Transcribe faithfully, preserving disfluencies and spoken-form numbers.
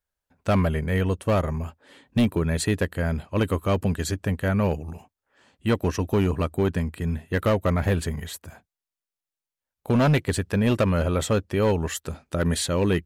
Tammelin ei ollut varma, niin kuin ei siitäkään, oliko kaupunki sittenkään Oulu. Joku sukujuhla kuitenkin ja kaukana Helsingistä. Kun Annikke sitten iltamyöhällä soitti Oulusta, tai missä oli,